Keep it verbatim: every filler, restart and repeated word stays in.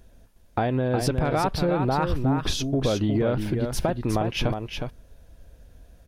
Eine, eine separate, separate Nachwuchs-Oberliga für die zweiten Mannschaft